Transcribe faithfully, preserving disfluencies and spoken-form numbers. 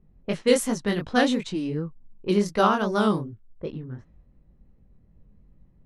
If this has been a pleasure to you, it is God alone that you must